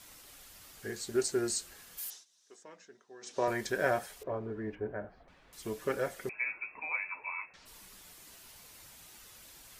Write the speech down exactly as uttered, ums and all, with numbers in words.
Okay, so this is the function corresponding to f on the region F. So we'll put f